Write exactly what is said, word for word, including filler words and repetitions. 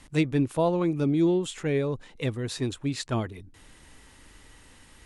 They've been following the mule's trail ever since we started.